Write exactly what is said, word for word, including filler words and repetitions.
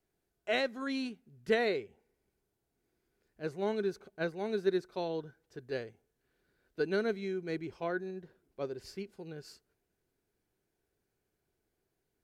every day, as long as it is, as long as it is called today, that none of you may be hardened by the deceitfulness